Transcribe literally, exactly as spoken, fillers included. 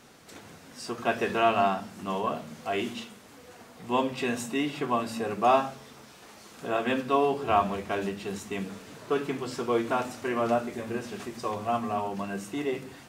sub catedrala nouă, aici. Vom cinsti și vom serba. Avem două hramuri care le cinstim. Tot timpul să vă uitați prima dată când vreți să știți un hram la o mănăstire,